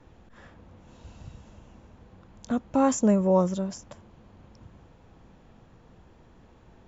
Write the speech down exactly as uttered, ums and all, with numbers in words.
опасный возраст